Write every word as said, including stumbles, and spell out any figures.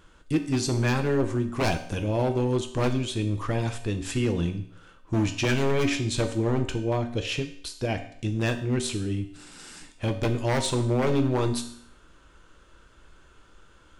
It is a matter of regret that all those brothers in craft and feeling, whose generations have learned to walk a ship's deck in that nursery, have been also more than once